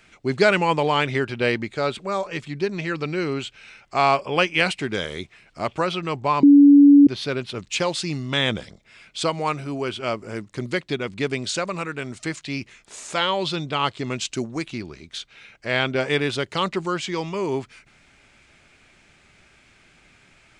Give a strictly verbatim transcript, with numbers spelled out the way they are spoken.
We've got him on the line here today because, well, if you didn't hear the news, uh, late yesterday, uh, President Obama the sentence of Chelsea Manning, someone who was uh, convicted of giving seven hundred fifty thousand documents to WikiLeaks. And uh, it is a controversial move.